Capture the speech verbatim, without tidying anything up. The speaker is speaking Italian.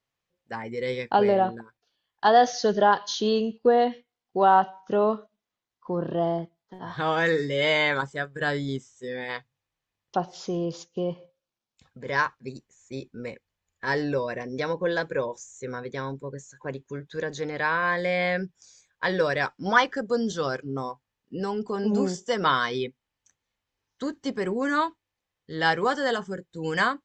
Dai, direi che è Allora, quella. adesso tra cinque, quattro, corretta, Olè, ma siamo bravissime. pazzesche. Bravissime. Allora, andiamo con la prossima. Vediamo un po' questa qua di cultura generale. Allora, Mike, buongiorno. Non Uh, conduste mai. Tutti per uno, la ruota della fortuna,